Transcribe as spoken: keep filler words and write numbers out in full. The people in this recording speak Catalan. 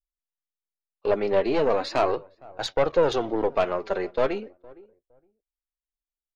La mineria de la sal es porta desenvolupant al territori